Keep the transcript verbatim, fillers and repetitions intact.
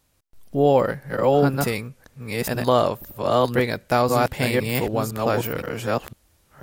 War, or all hunting, and love will bring a thousand pain for one's pleasure.